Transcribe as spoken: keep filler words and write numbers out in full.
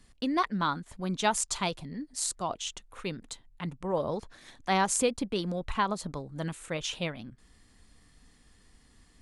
In that month, when just taken, scotched, crimped, and broiled, they are said to be more palatable than a fresh herring.